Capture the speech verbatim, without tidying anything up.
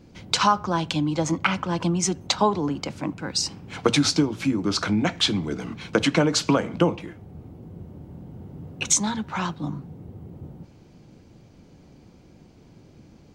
talk like him. He doesn't act like him. He's a totally different person. But you still feel this connection with him that you can't explain, don't you? It's not a problem.